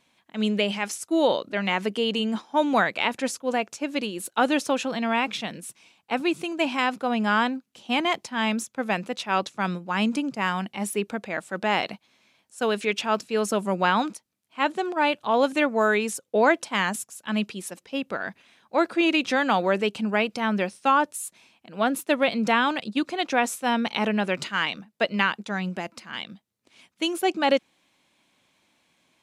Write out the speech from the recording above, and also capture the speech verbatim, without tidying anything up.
I mean, they have school, they're navigating homework, after-school activities, other social interactions. Everything they have going on can at times prevent the child from winding down as they prepare for bed. So if your child feels overwhelmed, have them write all of their worries or tasks on a piece of paper, or create a journal where they can write down their thoughts, and once they're written down, you can address them at another time, but not during bedtime. Things like meditation.